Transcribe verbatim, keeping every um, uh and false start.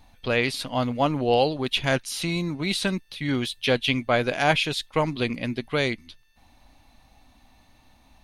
place on one wall which had seen recent use judging by the ashes crumbling in the grate.